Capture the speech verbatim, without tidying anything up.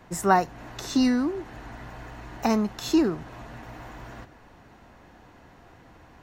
It's like Q and Q.